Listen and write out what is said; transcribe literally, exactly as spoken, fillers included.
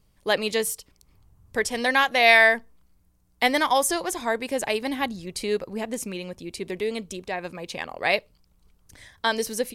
Let me just pretend they're not there. And then also it was hard because I even had YouTube. We had this meeting with YouTube. They're doing a deep dive of my channel, right? Um, this was a few